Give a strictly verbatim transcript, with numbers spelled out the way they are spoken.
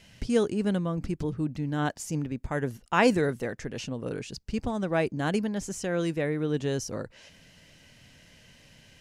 appeal even among people who do not seem to be part of either of their traditional voters, just people on the right, not even necessarily very religious or